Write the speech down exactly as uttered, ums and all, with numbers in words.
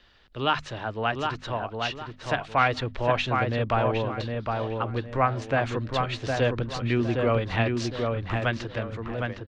The latter had lighted a torch, set fire to a portion of the nearby wood, and with brands therefrom touched the serpent's newly growing heads, and prevented them from living.